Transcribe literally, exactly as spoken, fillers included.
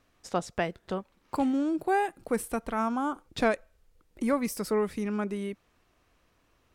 questo aspetto. Comunque questa trama, cioè io ho visto solo il film di